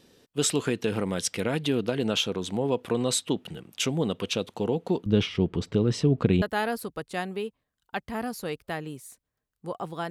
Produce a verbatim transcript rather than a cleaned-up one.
Ви слухаєте Громадське радіо. Далі наша розмова про наступне. Чому на початку року дещо опустилася Україна? सतारह सौ पचानवे अठारह सौ इकतालीस वो अफगान